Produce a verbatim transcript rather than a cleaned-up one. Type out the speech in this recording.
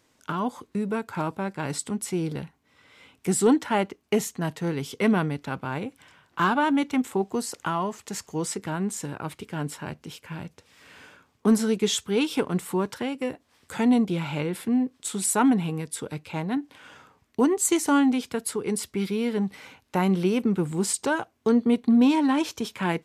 auch über Körper, Geist und Seele. Gesundheit ist natürlich immer mit dabei, aber mit dem Fokus auf das große Ganze, auf die Ganzheitlichkeit. Unsere Gespräche und Vorträge können dir helfen, Zusammenhänge zu erkennen, und sie sollen dich dazu inspirieren, dein Leben bewusster und mit mehr Leichtigkeit